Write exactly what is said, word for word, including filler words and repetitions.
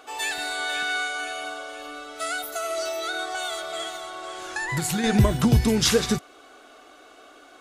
Das Leben macht gute und schlechte